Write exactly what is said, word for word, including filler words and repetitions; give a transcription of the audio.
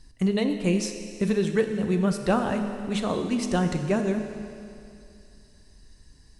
And in any case, if it is written that we must die, we shall at least die together.